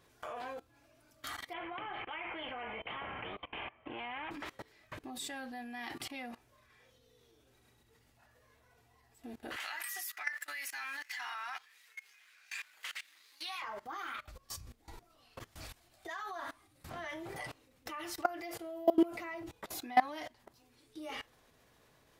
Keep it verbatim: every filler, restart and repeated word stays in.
Um, there was Barkley's on the topping. Yeah, we'll show them that too. So we put lots of sparklies on the top. Yeah, what? That was fun. Can I smell this one one more time? Smell it? Yeah.